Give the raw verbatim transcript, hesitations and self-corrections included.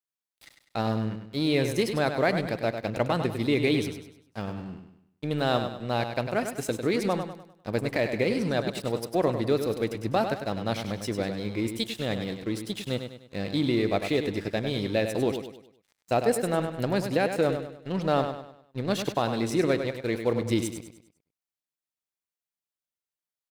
Ам, и здесь мы аккуратненько так контрабанды ввели эгоизм. Ам, именно на контрасте с альтруизмом возникает эгоизм, и обычно вот спор он ведется вот в этих дебатах, там наши мотивы, они эгоистичны, они альтруистичны, или вообще эта дихотомия является ложной. Соответственно, на мой взгляд, нужно немножечко поанализировать некоторые формы действий.